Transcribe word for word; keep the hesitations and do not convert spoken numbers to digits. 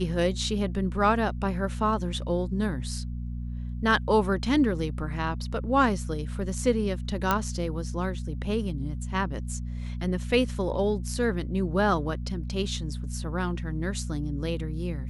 She had been brought up by her father's old nurse. Not over-tenderly, perhaps, but wisely, for the city of Tagaste was largely pagan in its habits, and the faithful old servant knew well what temptations would surround her nursling in later years.